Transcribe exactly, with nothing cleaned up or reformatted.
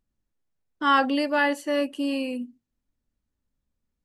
हाँ, अगली बार से कि